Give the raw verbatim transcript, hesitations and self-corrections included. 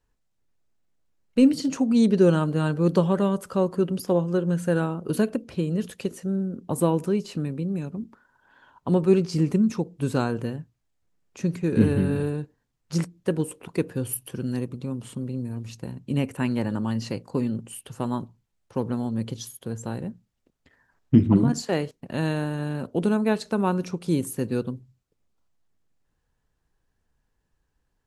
Benim için çok iyi bir dönemdi yani böyle daha rahat kalkıyordum sabahları mesela. Özellikle peynir tüketimim azaldığı için mi bilmiyorum. Ama böyle cildim çok düzeldi. Çünkü Hı hı. e, ciltte bozukluk yapıyor süt ürünleri biliyor musun bilmiyorum işte. İnekten gelen ama aynı şey koyun sütü falan problem olmuyor keçi sütü vesaire. Hı hı. Ama şey e, o dönem gerçekten ben de çok iyi hissediyordum.